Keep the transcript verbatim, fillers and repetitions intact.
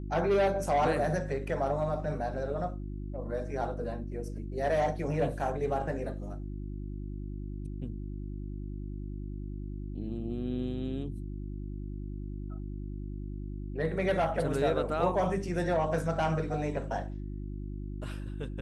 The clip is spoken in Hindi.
अगली बार सवाल अरे ऐसे फेंक के मारूंगा मैं अपने मैनेजर को ना, तो वैसी हालत हो जानी चाहिए उसकी, यार यार क्यों ही रखा, अगली बार से नहीं रखूंगा। हम्म, लेट मी गेट, आप क्या चलो पूछ रहे ये हो? वो बताओ। कौन सी चीज है जो ऑफिस में काम बिल्कुल नहीं करता है?